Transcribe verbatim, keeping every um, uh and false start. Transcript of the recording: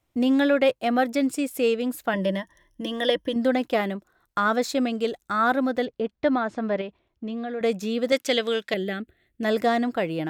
നിങ്ങളുടെ emergency savings ഫണ്ടിന് നിങ്ങളെ പിന്തുണയ്ക്കാനും ആവശ്യമെങ്കിൽ ആറ് മുതൽ എട്ട് മാസം വരെ നിങ്ങളുടെ ജീവിതച്ചെലവുകൾക്കെല്ലാം നൽകാനും കഴിയണം.